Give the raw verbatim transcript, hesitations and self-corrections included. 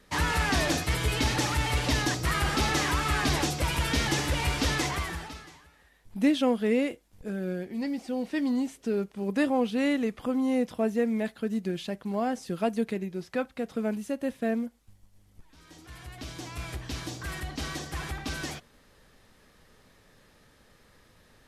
Dégenré, euh, une émission féministe pour déranger les premiers et troisièmes mercredis de chaque mois sur Radio Kaléidoscope quatre-vingt-dix-sept F M.